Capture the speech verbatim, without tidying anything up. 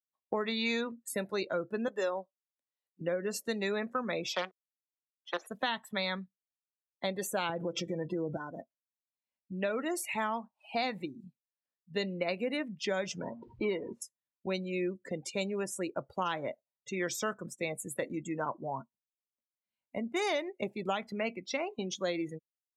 Or do you simply open the bill, notice the new information, just the facts, ma'am, and decide what you're going to do about it? Notice how heavy the negative judgment is when you continuously apply it to your circumstances that you do not want. And then, if you'd like to make a change, ladies and